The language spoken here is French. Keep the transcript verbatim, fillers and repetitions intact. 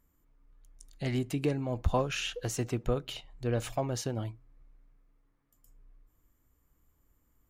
Elle est également proche, à cette époque, de la franc-maçonnerie.